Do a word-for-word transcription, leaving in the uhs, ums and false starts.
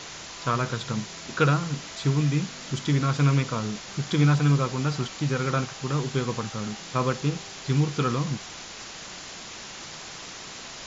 చాలా కష్టం. ఇక్కడ శివుంది సృష్టి వినాశనమే కాదు సృష్టి వినాశనమే కాకుండా సృష్టి జరగడానికి కూడా ఉపయోగపడతాడు. కాబట్టి త్రిమూర్తులలో